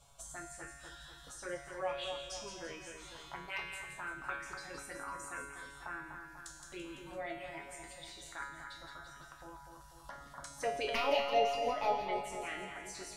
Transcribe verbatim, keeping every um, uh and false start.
sense of the sort of thrush tingling, and that's um, oxytocin also um, being more enhanced because she's gotten into her full. So if we add up those four elements again, let's just